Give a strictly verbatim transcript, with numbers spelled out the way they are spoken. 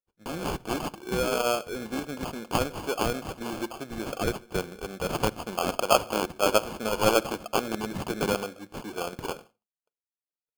Ja, in Wesentlichen eins zu eins wie Trivial Alsten in der letzten Adresse, weil das ist eine relativ angenehme Stimme, wenn man sie zuhören kann.